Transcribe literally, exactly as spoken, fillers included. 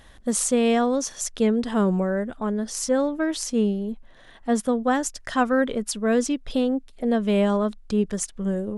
The sails skimmed homeward on a silver sea as the west covered its rosy pink in a veil of deepest blue.